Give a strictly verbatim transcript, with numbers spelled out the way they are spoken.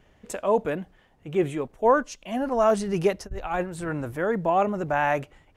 To open, it gives you a porch and it allows you to get to the items that are in the very bottom of the bag